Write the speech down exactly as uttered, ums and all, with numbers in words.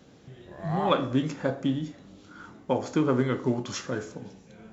more like being happy while still having a goal to strive for